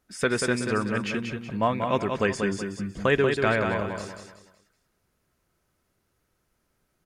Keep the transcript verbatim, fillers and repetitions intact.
Citizens are mentioned, among other places, in Plato's dialogues.